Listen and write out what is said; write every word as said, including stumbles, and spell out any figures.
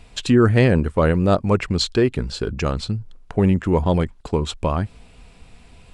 "It's to your hand, if I am not much mistaken," said Johnson, pointing to a hummock close by.